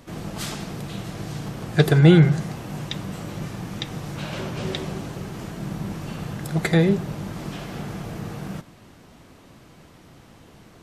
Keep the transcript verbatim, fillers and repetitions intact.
Это main. Окей.